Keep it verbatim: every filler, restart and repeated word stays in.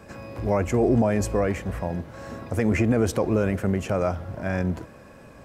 where I draw all my inspiration from. I think we should never stop learning from each other, and